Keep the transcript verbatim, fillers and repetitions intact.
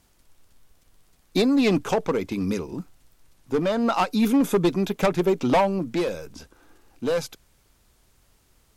In the incorporating mill, the men are even forbidden to cultivate long beards, lest